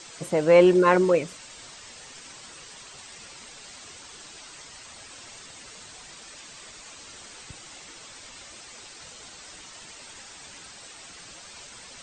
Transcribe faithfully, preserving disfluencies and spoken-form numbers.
Se ve el mar muy